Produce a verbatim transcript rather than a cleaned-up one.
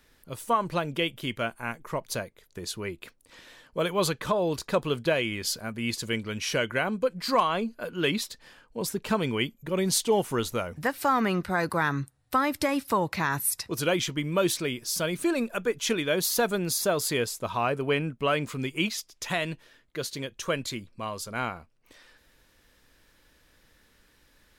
A farm plan gatekeeper at Croptech this week. Well, it was a cold couple of days at the East of England showground, but dry, at least. What's the coming week got in store for us, though? The Farming Programme. Five-day forecast. Well, today should be mostly sunny. Feeling a bit chilly, though. seven Celsius the high. The wind blowing from the east. ten, gusting at twenty miles an hour.